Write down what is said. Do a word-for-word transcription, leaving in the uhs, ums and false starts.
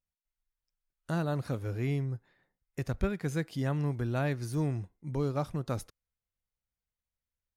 אהלן חברים, את הפרק הזה קיימנו בלייב זום, בו ערכנו את האסטרונומיה